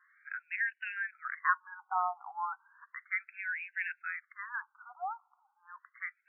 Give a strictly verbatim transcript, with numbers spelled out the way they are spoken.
a marathon or a half marathon or a ten K or even a five K, I guarantee you, because